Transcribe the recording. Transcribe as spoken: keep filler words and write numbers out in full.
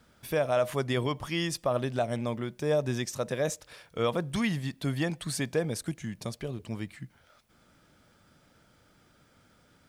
faire à la fois des reprises, parler de la reine d'Angleterre, des extraterrestres. Euh, en fait, d'où ils te viennent tous ces thèmes ? Est-ce que tu t'inspires de ton vécu ?